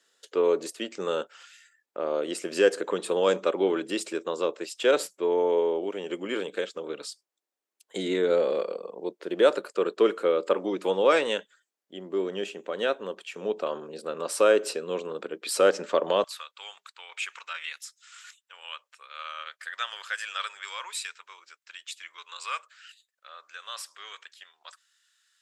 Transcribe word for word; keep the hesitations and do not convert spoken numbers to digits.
что действительно, э, если взять какую-нибудь онлайн-торговлю десять лет назад и сейчас, то уровень регулирования, конечно, вырос. И э, вот ребята, которые только торгуют в онлайне, им было не очень понятно, почему там, не знаю, на сайте нужно, например, писать информацию о том, кто вообще продавец. Вот. Когда мы выходили на рынок Беларуси, это было где-то три-четыре года назад, для нас было таким